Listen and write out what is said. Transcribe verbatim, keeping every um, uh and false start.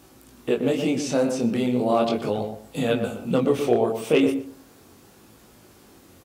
it making sense and being logical. And number four, faith